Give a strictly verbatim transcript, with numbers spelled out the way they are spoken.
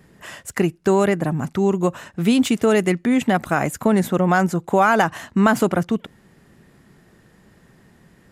Scrittore, drammaturgo, vincitore del Büchner Prize con il suo romanzo Koala, ma soprattutto